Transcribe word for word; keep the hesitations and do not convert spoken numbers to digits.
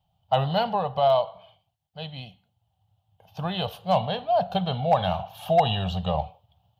I remember about maybe three or no, maybe not, it could have been more now, four years ago.